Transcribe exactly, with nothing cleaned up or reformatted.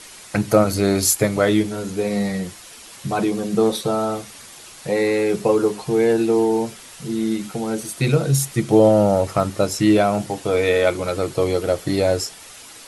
Entonces tengo ahí unas de Mario Mendoza, eh, Paulo Coelho y como de ese estilo. Es tipo fantasía, un poco de algunas autobiografías.